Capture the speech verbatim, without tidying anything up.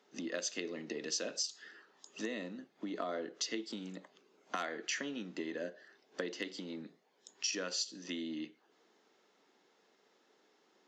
the sklearn datasets. Then we are taking our training data by taking just the